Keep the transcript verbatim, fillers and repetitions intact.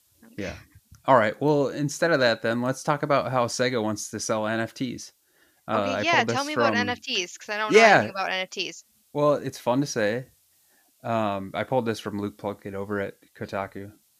Yeah. All right. Well, instead of that, then let's talk about how Sega wants to sell N F Ts. Uh, okay, I yeah. Tell me from... about N F Ts because I don't know yeah. anything about N F Ts. Well, it's fun to say. Um, I pulled this from Luke Plunkett over at Kotaku.